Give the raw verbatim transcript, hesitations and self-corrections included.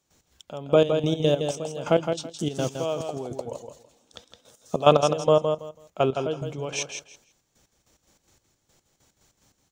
ambaye nia ya kufanya haji inafaa kuwekwa. Allah anasema al-hajj wash